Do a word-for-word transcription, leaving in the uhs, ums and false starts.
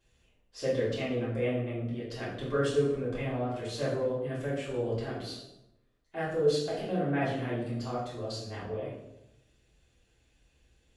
said D'Artagnan, abandoning the attempt to burst open the panel after several ineffectual attempts. "Athos, I cannot imagine how you can talk to us in that way."